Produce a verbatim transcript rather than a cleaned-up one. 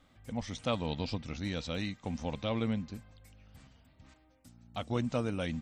Hemos estado dos o tres días ahí confortablemente a cuenta de la